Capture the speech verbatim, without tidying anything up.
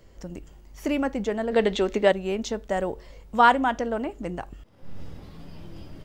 శ్రీమతి జొన్నలగడ్డ జ్యోతి గారు ఏం చెప్తారో వారి మాటల్లోనే విందాం.